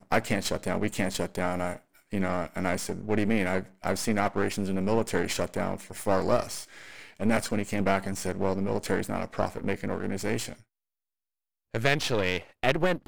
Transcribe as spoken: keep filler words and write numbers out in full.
I can't shut down. We can't shut down. I, you know, and I said, what do you mean? I've, I've seen operations in the military shut down for far less. And that's when he came back and said, well, the military is not a profit-making organization. Eventually, Ed went